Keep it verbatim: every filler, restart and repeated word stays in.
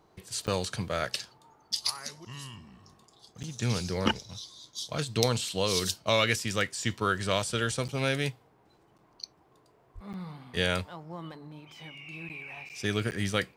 The spells come back. What are you doing, Dorn? Why is Dorn slowed? Oh, I guess he's like super exhausted or something, maybe. Mm, yeah. A woman needs her beauty rest. See, look at he's like